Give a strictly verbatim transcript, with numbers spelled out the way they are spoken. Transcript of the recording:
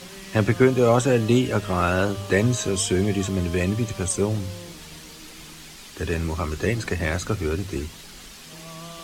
Han begyndte også at le og græde, danse og synge ligesom en vanvittig person. Da den muhammedanske hersker hørte det,